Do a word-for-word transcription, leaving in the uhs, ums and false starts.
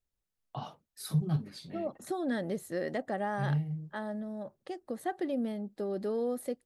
あ、そうなんですね。そう、そうなんです。だかへら、え。あの、結構サプリメントをどうせ